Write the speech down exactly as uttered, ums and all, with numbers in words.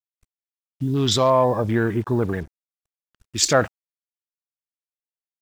you lose all of your equilibrium. You start